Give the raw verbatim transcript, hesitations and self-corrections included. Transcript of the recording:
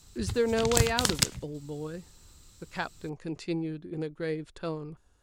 "Is there no way out of it, old boy?" the captain continued in a grave tone.